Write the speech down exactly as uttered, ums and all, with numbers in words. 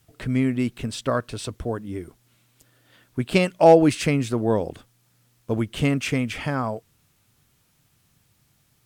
community can start to support you. We can't always change the world, but we can change how